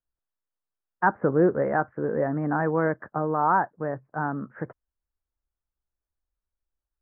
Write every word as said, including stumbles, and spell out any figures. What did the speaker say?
Absolutely, absolutely. I mean, I work a lot with um,